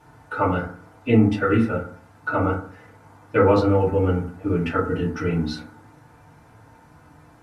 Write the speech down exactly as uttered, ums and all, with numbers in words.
comma, in Tarifa, comma, there was an old woman who interpreted dreams.